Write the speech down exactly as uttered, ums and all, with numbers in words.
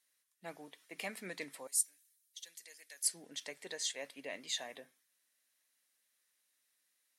Na gut, wir kämpfen mit den Fäusten, stimmte der Ritter zu und steckte das Schwert wieder in die Scheide.